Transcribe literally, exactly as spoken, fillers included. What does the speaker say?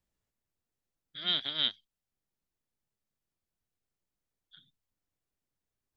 Mm, mm.